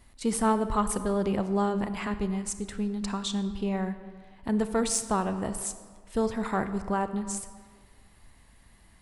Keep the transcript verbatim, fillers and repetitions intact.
She saw the possibility of love and happiness between Natasha and Pierre, and the first thought of this filled her heart with gladness.